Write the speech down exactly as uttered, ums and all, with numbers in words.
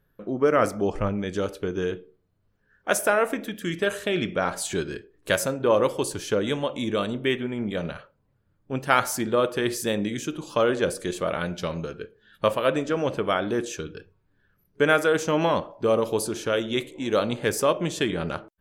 اوبر از بحران نجات بده. از طرفی تو توییتر خیلی بحث شده که اصلا دارا خسروشاهی ما ایرانی بدونیم یا نه. اون تحصیلاتش، زندگیشو تو خارج از کشور انجام داده و فقط اینجا متولد شده. به نظر شما دارا خسروشاهی یک ایرانی حساب میشه یا نه؟